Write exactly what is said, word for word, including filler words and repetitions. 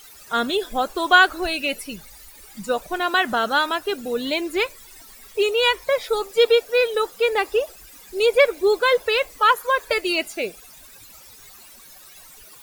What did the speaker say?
আমি হতবাক হয়ে গেছি যখন আমার বাবা আমাকে বললেন যে তিনি একটা সবজি বিক্রির লোককে নাকি নিজের গুগল পের পাসওয়ার্ডটা দিয়েছে।